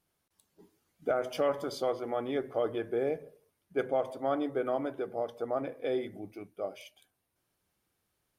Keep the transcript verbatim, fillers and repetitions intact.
در چارت سازمانی کاگب دپارتمانی به نام دپارتمان A وجود داشت.